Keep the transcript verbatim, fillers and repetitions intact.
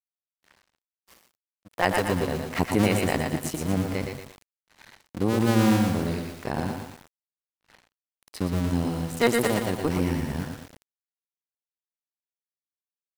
따져보면 같은 회사 나지긴 한데 노는 뭐랄까 좀 더 쓸쓸하다고 해야 하나?